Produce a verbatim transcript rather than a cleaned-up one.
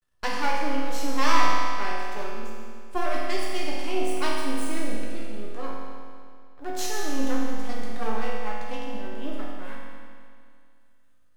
I hardly wish you had, cried Jones, for if this be the case, I sincerely pity you both. But surely you don't intend to go away without taking your leave of her?